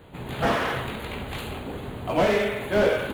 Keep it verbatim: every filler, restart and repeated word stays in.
I'm waiting. Good.